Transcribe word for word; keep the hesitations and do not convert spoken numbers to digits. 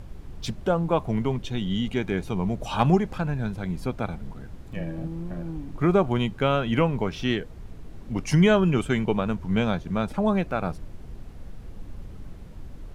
집단과 공동체 이익에 대해서 너무 과몰입하는 현상이 있었다라는 거예요. 예. 음. 그러다 보니까 이런 것이 뭐 중요한 요소인 것만은 분명하지만 상황에 따라서